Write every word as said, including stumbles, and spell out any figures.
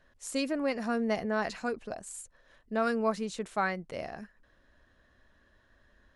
Stephen went home that night hopeless, knowing what he should find there.